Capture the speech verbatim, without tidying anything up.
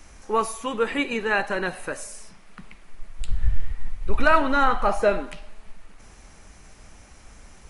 وَالصُّبْحِ إِذَا تَنَفَّسْ. Donc là on a un qasam.